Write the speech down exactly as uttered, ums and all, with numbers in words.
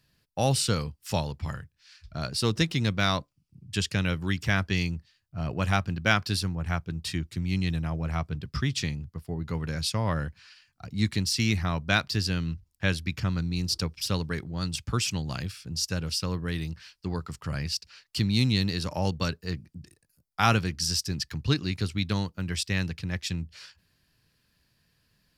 also fall apart. Uh, so thinking about just kind of recapping uh, what happened to baptism, what happened to communion, and now what happened to preaching before we go over to S R, uh, you can see how baptism has become a means to celebrate one's personal life instead of celebrating the work of Christ. Communion is all but out of existence completely because we don't understand the connection